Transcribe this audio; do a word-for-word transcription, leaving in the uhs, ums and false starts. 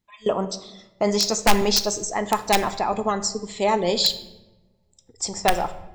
Und wenn sich das dann mischt, das ist einfach dann auf der Autobahn zu gefährlich, beziehungsweise auf